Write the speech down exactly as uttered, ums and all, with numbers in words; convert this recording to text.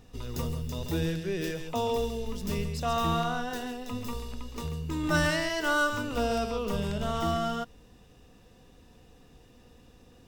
When my baby holds me tight, man, I'm leveling up.